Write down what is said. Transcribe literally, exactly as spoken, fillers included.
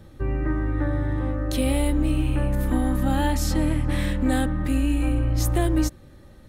Και μη φοβάσαι να πεις τα μυστικά.